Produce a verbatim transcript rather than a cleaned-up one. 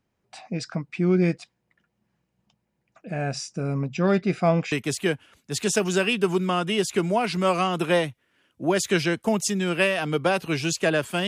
is computed as the majority function. Qu'est-ce que, est-ce que ça vous arrive de vous demander, est-ce que moi je me rendrais ou est-ce que je continuerais à me battre jusqu'à la fin?